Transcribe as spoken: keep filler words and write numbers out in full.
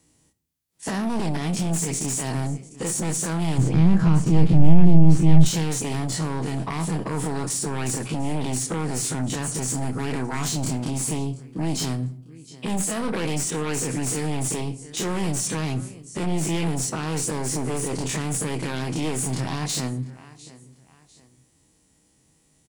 Founded in nineteen sixty-seven, the Smithsonian's Anacostia Community Museum shares the untold and often overlooked stories of communities furthest from justice in the greater Washington, D C region. In celebrating stories of resiliency, joy and strength, the museum inspires those who visit to translate their ideas into action.